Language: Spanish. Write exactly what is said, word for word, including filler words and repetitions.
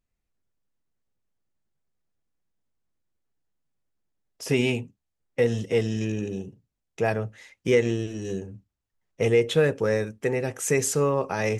Sí, el, el, claro, y el, el hecho de poder tener acceso a